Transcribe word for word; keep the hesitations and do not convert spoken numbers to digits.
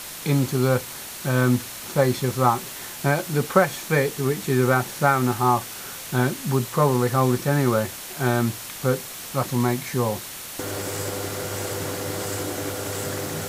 into the um, face of that. Uh, the press fit, which is about a thou and a half, uh, would probably hold it anyway, um, but that'll make sure.